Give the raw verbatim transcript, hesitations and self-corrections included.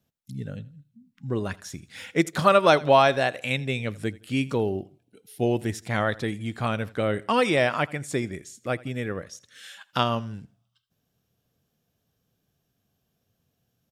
you know, relaxy. It's kind of like why that ending of the giggle for this character, you kind of go, oh yeah, I can see this. Like, you need a rest. Um,